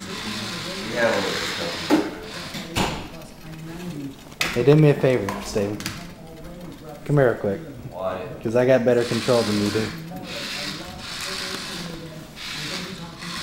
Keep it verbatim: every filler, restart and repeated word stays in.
Hey, do me a favor, Steven. Come here real quick. Why? Because I got better control than you do.